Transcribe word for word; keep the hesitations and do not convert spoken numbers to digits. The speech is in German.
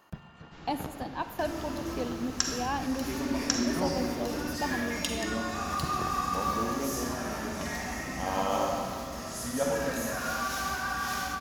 Es ist ein Abfallprodukt der Nuklearindustrie und deshalb als solches behandelt werden.